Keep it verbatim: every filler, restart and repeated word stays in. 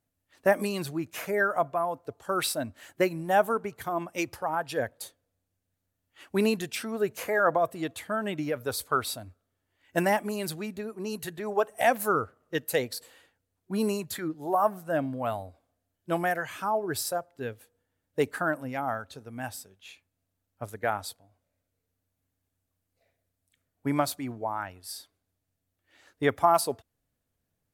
That means we care about the person. They never become a project. We need to truly care about the eternity of this person. And that means we do need to do whatever it takes. We need to love them well, no matter how receptive they currently are to the message of the gospel. We must be wise. The Apostle